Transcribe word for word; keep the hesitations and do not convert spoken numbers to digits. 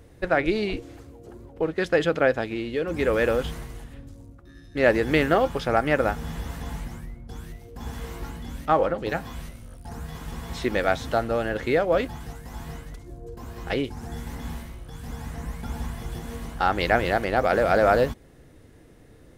¿Qué aquí? ¿Por qué estáis otra vez aquí? Yo no quiero veros. Mira, diez mil, ¿no? Pues a la mierda. Ah, bueno, mira. Si me vas dando energía, guay. Ahí. Ah, mira, mira, mira. Vale, vale, vale.